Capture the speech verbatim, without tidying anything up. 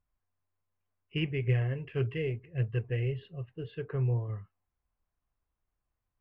He began to dig at the base of the sycamore.